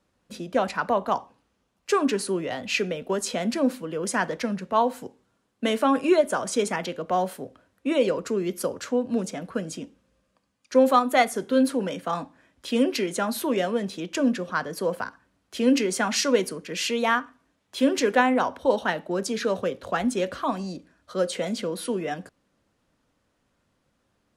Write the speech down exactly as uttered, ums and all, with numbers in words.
题调查报告。政治溯源是美国前政府留下的政治包袱，美方越早卸下这个包袱，越有助于走出目前困境。中方再次敦促美方停止将溯源问题政治化的做法，停止向世卫组织施压，停止干扰破坏国际社会团结抗疫和全球溯源。